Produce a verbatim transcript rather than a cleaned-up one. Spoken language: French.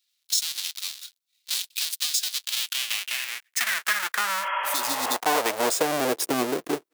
Faisiez vos dépôts avec vos scènes, le petit enveloppe, là.